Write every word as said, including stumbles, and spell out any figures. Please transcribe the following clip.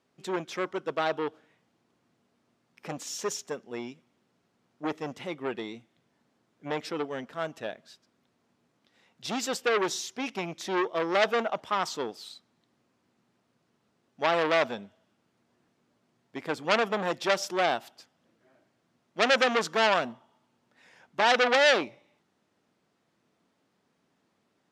to interpret the Bible consistently with integrity, make sure that we're in context. Jesus there was speaking to eleven apostles. Why eleven? Because one of them had just left. One of them was gone. By the way,